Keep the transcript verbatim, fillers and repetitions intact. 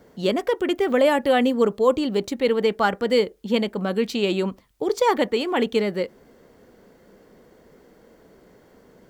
எனக்கு பிடித்த விளையாட்டு அணி ஒரு போட்டியில் வெற்றி பெறுவதைப் பார்ப்பது எனக்கு மகிழ்ச்சியையும் உற்சாகத்தையும் அளிக்கிறது.